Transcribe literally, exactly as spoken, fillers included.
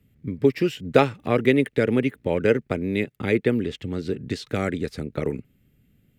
بہٕ چھس دَہ آرگینِک ٹٔرمٔرک پوڈر پنِنہِ آیٹم لسٹہٕ منٛز ڈسکارڑ یژھان کرُن